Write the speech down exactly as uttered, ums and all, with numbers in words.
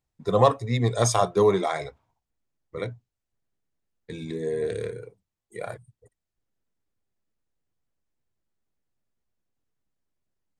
الدنمارك دي من اسعد دول العالم بالك. ال- يعني